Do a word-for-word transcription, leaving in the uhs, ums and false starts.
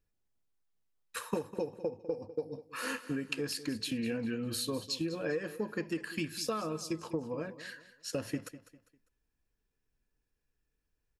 Mais qu'est-ce que tu viens de nous sortir? Eh, il faut que tu écrives ça, hein, c'est trop vrai. Ça fait